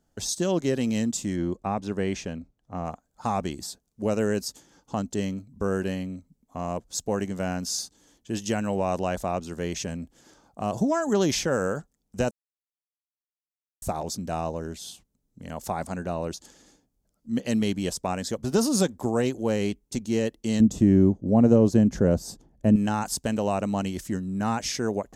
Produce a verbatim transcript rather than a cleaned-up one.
still getting into observation uh, hobbies, whether it's hunting, birding, uh, sporting events, just general wildlife observation, uh, who aren't really sure that one thousand dollars, you know, five hundred dollars, and maybe a spotting scope. But this is a great way to get into one of those interests and not spend a lot of money if you're not sure what